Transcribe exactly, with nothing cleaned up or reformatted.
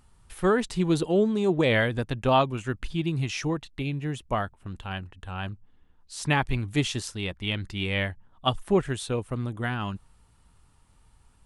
First, he was only aware that the dog was repeating his short, dangerous bark from time to time, snapping viciously at the empty air, a foot or so from the ground.